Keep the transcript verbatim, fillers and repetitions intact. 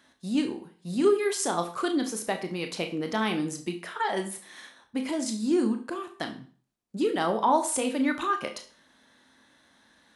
You, you yourself couldn't have suspected me of taking the diamonds because, because you got them. You know, all safe in your pocket.